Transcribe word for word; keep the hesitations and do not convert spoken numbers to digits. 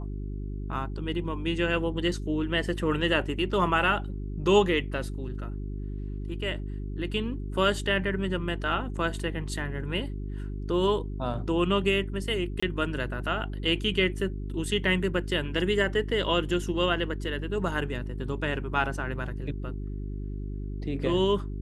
हाँ, तो मेरी मम्मी जो है वो मुझे स्कूल में ऐसे छोड़ने जाती थी, तो हमारा दो गेट था स्कूल का, ठीक है। लेकिन फर्स्ट स्टैंडर्ड में जब मैं था, फर्स्ट सेकंड स्टैंडर्ड में, तो हाँ। दोनों गेट में से एक गेट बंद रहता था। एक ही गेट से उसी टाइम पे बच्चे अंदर भी जाते थे, और जो सुबह वाले बच्चे रहते थे वो बाहर भी आते थे, दोपहर में बारह साढ़े बारह के लगभग। ठीक है। तो